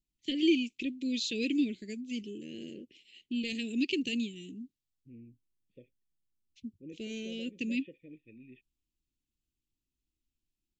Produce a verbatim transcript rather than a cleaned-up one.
خلّي الكريب والشاورما والحاجات دي ل لأماكن تانية يعني. إمم، صح. ونتمنى بقى ما فتمام. يحصلش الحال الخليلي